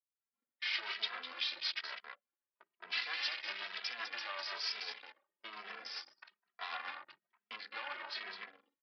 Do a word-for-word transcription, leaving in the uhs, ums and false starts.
Short-term versus trip. Short-term, Tim tells us that he is, uh, he's going to